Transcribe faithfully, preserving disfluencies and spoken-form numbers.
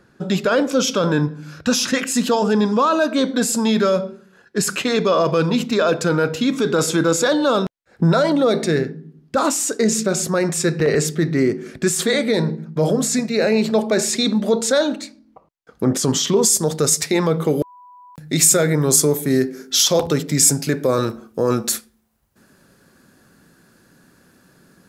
nicht einverstanden. Das schlägt sich auch in den Wahlergebnissen nieder. Es gäbe aber nicht die Alternative, dass wir das ändern. Nein, Leute, das ist das Mindset der S P D. Deswegen, warum sind die eigentlich noch bei sieben Prozent? Und zum Schluss noch das Thema Corona. Ich sage nur so viel, schaut euch diesen Clip an und